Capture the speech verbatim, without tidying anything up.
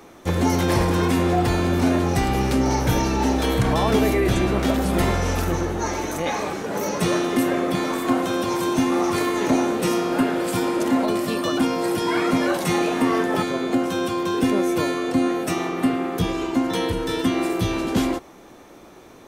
回るだけで十分だったんですね。大きい子だ。そうそう。